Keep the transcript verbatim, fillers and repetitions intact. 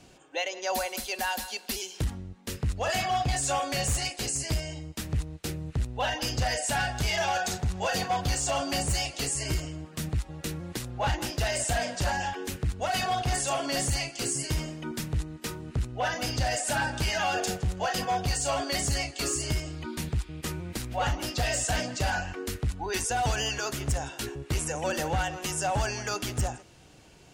letting you when you not keep it. Well, you won't get some music, you see. One ninja is a kid. Well, you won't get some music, you see. One ninja is a child. Well, you won't get some music, you see. One ninja is a kid. Well, you won't get some music, you see. One ninja is a child. Who is a whole guitar? Is the holy one, is a whole guitar.